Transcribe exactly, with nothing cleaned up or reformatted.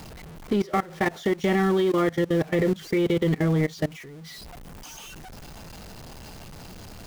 These artifacts are generally larger than items created in earlier centuries.